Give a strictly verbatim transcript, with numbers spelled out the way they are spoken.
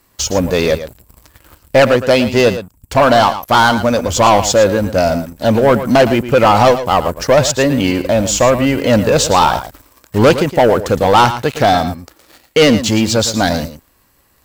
one did. Everything did turn out fine when it was all said and done. And Lord, may we put our hope, our trust in you and serve you in this life, looking forward to the life to come. In Jesus' name.